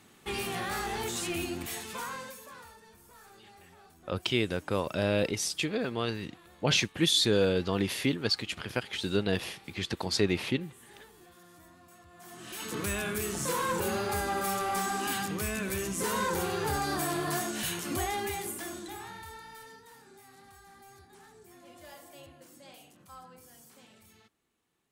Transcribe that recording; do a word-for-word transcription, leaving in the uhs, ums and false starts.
Ok, d'accord. Euh, et si tu veux, moi, moi, je suis plus euh, dans les films. Est-ce que tu préfères que je te donne un fi- que je te conseille des films? Where is the love? Where is the love? Where is the love? It just ain't the same. Always unchanged.